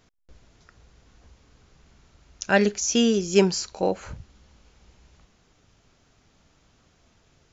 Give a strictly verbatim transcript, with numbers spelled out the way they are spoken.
алексей земсков